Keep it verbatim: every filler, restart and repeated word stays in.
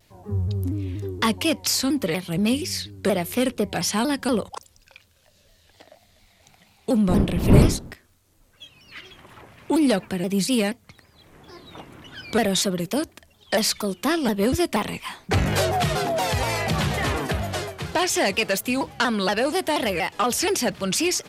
Aquests són tres remeis per a fer-te passar la calor. Un bon refresc, un lloc paradisíac, però sobretot escoltar la veu de Tàrrega. Passa aquest estiu amb la veu de Tàrrega, al cent set punt sis